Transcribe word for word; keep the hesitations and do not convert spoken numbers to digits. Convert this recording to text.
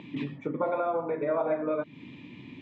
చుట్టుపక్కల ఉండే దేవాలయంలో